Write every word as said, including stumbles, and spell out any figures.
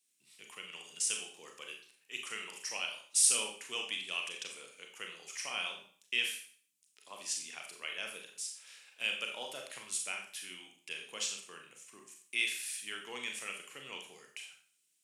a criminal in a civil court, but a, a criminal trial. So it will be the object of a, a criminal trial if, obviously, you have the right evidence. Uh, but all that comes back to the question of burden of proof. If you're going in front of a criminal court,